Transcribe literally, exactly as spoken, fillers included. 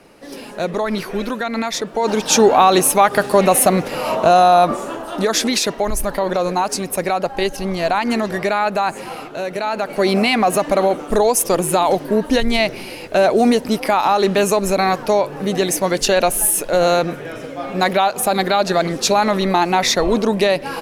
brojnih udruga na našem području, ali svakako da sam još više ponosna kao gradonačelnica grada Petrinje, ranjenog grada, grada koji nema zapravo prostor za okupljanje umjetnika, ali bez obzira na to vidjeli smo večeras sa nagrađivanim članovima naše udruge